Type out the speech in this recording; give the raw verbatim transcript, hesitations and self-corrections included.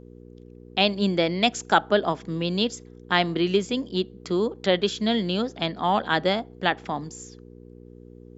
And in the next couple of minutes, I'm releasing it to traditional news and all other platforms.